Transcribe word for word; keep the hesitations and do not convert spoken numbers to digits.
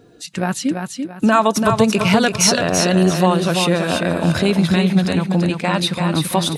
Situatie? Situatie? Nou, wat, wat nou, denk wat, ik helpt, helpt uh, in ieder geval is als je uh, omgevingsmanagement en ook communicatie gewoon een vast